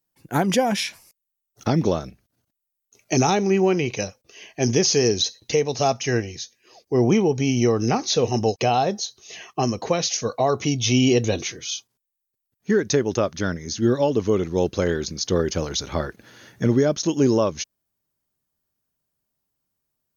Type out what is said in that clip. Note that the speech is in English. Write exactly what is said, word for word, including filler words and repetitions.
I'm Josh. I'm Glenn. And I'm Lee Wanika. And this is Tabletop Journeys, where we will be your not-so-humble guides on the quest for R P G adventures. Here at Tabletop Journeys, we are all devoted role players and storytellers at heart, and we absolutely love